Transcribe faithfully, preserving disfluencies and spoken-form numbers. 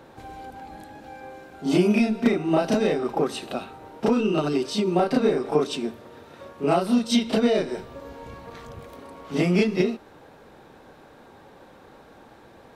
링겐페 마타베가 고르치다 분나리 지 마타베가 고르치게 나주 지 타베가 링겐데